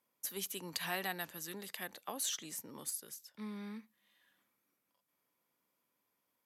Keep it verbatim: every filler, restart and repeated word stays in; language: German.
wichtigen Teil deiner Persönlichkeit ausschließen musstest. Mhm.